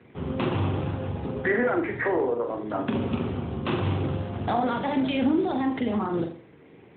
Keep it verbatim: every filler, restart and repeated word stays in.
Bilirəm ki, kör olacağım mən. Onun adı hem ceyhundur, hem klimandır.